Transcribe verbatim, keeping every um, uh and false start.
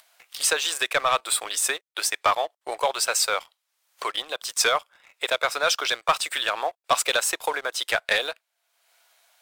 Qu'il s'agisse des camarades de son lycée, de ses parents ou encore de sa sœur. Pauline, la petite sœur, est un personnage que j'aime particulièrement parce qu'elle a ses problématiques à elle,